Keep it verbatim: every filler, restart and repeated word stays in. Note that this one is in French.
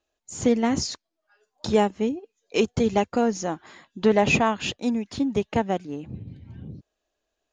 C'est là ce qui avait été la cause de la charge inutile des cavaliers.